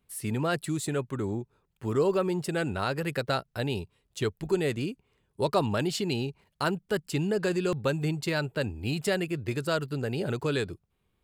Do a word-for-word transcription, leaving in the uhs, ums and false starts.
Cinema చూసినప్పుడు పురోగమించిన నాగరికత అని చెప్పుకునేది ఒక మనిషిని అంత చిన్న గదిలో బంధించే అంత నీచానికి దిగజారుతుందని అనుకోలేదు.